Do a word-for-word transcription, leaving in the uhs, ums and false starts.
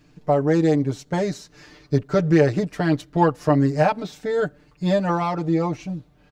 by radiating to space. It could be a heat transport from the atmosphere in or out of the ocean.